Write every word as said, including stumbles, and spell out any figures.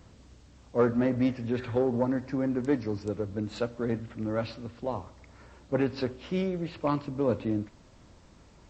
Or it may be to just hold one or two individuals that have been separated from the rest of the flock. But it's a key responsibility.